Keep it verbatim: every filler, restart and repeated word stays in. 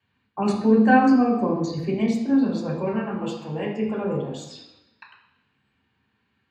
Els portals, balcons i finestres es decoren amb esquelets i calaveres.